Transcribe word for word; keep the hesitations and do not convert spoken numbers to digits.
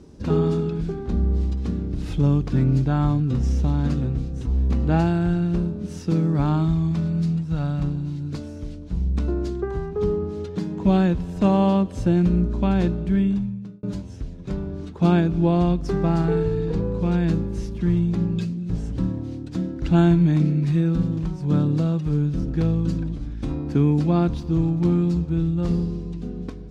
Floating down the silence that surrounds us. Quiet thoughts and quiet dreams, quiet walks by quiet streams, climbing hills where lovers go to watch the world below.